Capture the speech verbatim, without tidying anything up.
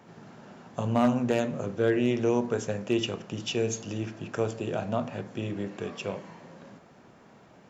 among them a very low percentage of teachers leave because they are not happy with the job